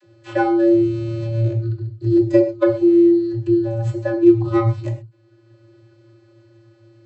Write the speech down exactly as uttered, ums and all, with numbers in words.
אפשר לתת בלעשות על ביוגרפיה.